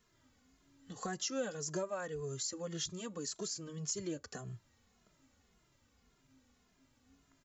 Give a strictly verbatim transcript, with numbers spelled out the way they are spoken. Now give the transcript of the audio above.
Ну хочу я разговариваю, всего лишь небо искусственным интеллектом.